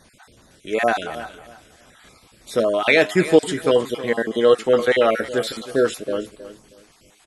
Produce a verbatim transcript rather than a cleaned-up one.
Yeah. So I got two Fulci films in here, and you know which ones they are. This is the first one.